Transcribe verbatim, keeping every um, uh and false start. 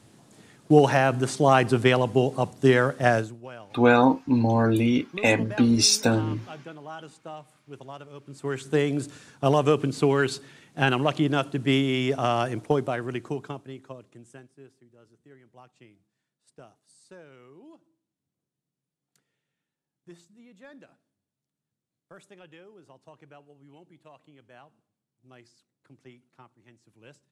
We'll have the slides available up there as well. Dwell Morley è Beeston. I've done a lot of stuff with a lot of open source things. I love open source, and I'm lucky enough to be uh, employed by a really cool company called Consensus, who does Ethereum blockchain stuff. So this is the agenda. First thing I'll do is I'll talk about what we won't be talking about. Nice, complete, comprehensive list.